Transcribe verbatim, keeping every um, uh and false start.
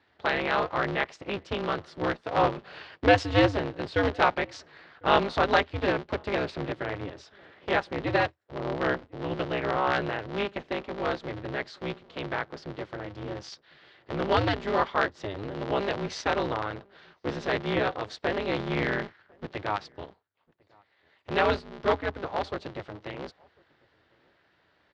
planning out our next eighteen months worth of messages and, and sermon topics. Um, so I'd like you to put together some different ideas. He asked me to do that over a little bit later on that week, I think it was, maybe the next week, came back with some different ideas. And the one that drew our hearts in, and the one that we settled on, was this idea of spending a year with the gospel. And that was broken up into all sorts of different things.